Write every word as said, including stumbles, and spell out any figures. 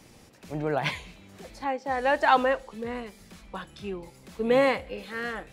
มันดูไรใช่ใช่แล้วจะเอาไหมคุณแม่วากิวคุณแม่ เอ ห้า